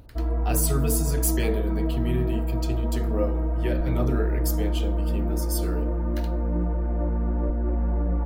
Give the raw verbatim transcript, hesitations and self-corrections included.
As services expanded and the community continued to grow, yet another expansion became necessary.